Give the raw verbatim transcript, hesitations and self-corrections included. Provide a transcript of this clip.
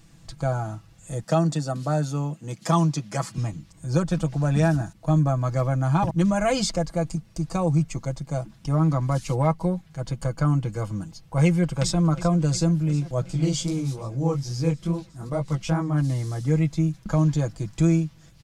katika eh, counties ambazo ni county government. Zote tukubaliana kwamba magavana hao ni marais katika kikao hicho, katika kiwango ambacho wako katika county government. Kwa hivyo tukasema county assembly, wakilishi wa wards zetu ambapo chama ni majority, county ya Kitui